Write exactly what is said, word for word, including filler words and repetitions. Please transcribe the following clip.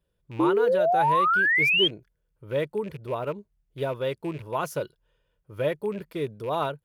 माना जाता है कि इस दिन वैकुंठ द्वारम या वैकुंठ वासल, वैकुंठ के द्वार